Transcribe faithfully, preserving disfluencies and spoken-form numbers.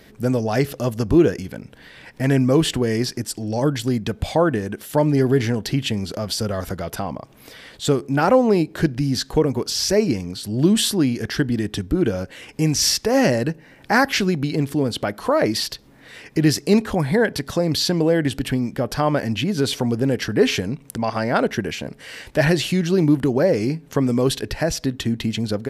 than the life of the Buddha even. And in most ways, it's largely departed from the original teachings of Siddhartha Gautama. So not only could these quote-unquote sayings loosely attributed to Buddha instead actually be influenced by Christ, it is incoherent to claim similarities between Gautama and Jesus from within a tradition, the Mahayana tradition, that has hugely moved away from the most attested to teachings of